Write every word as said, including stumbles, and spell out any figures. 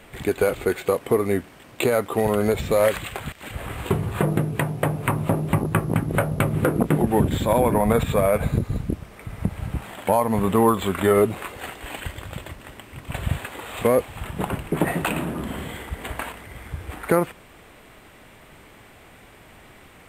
get that fixed up. Put a new cab corner in this side. Floorboard's solid on this side. Bottom of the doors are good, but got to